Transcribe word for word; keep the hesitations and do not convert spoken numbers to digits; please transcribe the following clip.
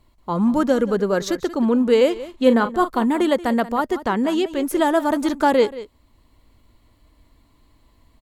ஐம்பது அறுபது வருஷத்துக்கு முன்பே என் அப்பா கண்ணாடில தன்ன பாத்து தன்னையே பென்சிலால வரைஞ்சிருக்காரு.